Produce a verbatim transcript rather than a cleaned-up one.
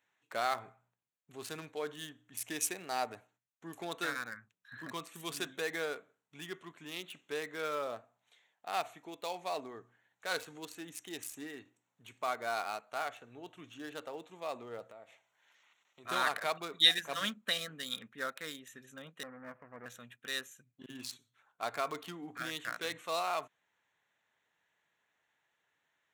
Carro, você não pode esquecer nada. Por conta, Cara, por conta que você sim. pega, liga pro cliente, pega, ah, ficou tal valor. Cara, se você esquecer de pagar a taxa, no outro dia já tá outro valor a taxa. Então Ah, ca- acaba, e eles não acaba entendem, pior que é isso, eles não entendem a minha comparação de preço. isso. Acaba que o o Ah, cliente cara. pega e fala, ah,